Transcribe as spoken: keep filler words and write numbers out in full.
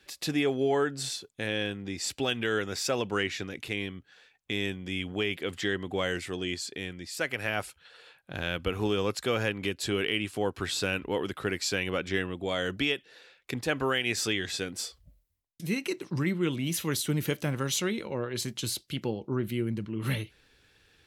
to the awards and the splendor and the celebration that came in the wake of Jerry Maguire's release in the second half. Uh, but Julio, let's go ahead and get to it. eighty-four percent. What were the critics saying about Jerry Maguire, be it contemporaneously or since? Did it get re-released for its twenty-fifth anniversary, or is it just people reviewing the Blu-ray?